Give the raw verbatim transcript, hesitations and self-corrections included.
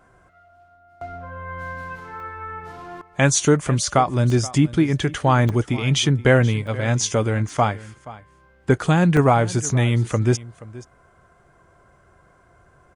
Anstruther from Scotland is deeply intertwined with the ancient barony of Anstruther in Fife. The clan derives its name from this